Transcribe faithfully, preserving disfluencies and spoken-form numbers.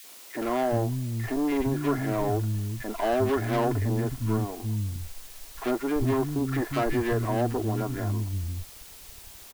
In all, ten meetings were held, and all were held in this room. President Wilson presided at all but one of them.